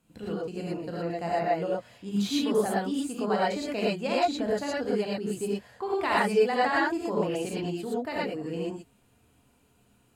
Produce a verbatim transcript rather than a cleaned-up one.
prodotti che mettono nel carrello. Il cibo salutistico vale circa il dieci per cento degli acquisti, con casi eclatanti come i semi di zucca, le